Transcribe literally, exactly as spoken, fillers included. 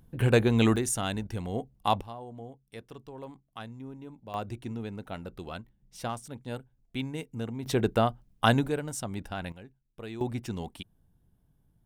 ഘടകങ്ങളുടെ സാന്നിധ്യമോ അഭാവമോ എത്രത്തോളം അന്യോന്യം ബാധിക്കുന്നുവെന്ന് കണ്ടെത്തുവാൻ ശാസ്ത്രജ്ഞർ പിന്നെ നിർമ്മിച്ചെടുത്ത അനുകരണ സംവിധാനങ്ങൾ പ്രയോഗിച്ചുനോക്കി.